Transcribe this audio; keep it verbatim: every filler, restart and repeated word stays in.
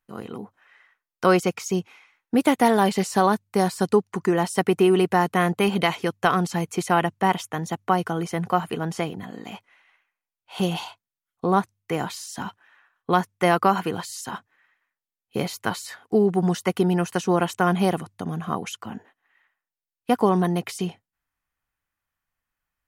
harjoilu. Toiseksi, mitä tällaisessa latteassa Tuppukylässä piti ylipäätään tehdä, jotta ansaitsi saada pärstänsä paikallisen kahvilan seinälle? He, latteassa, lattea kahvilassa. Jestas, uupumus teki minusta suorastaan hervottoman hauskan. Ja kolmanneksi,